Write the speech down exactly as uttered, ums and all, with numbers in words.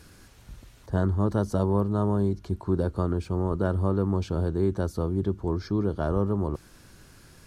تنها تصور نمایید که کودکان شما در حال مشاهده تصاویر پرشور قرار ملاقات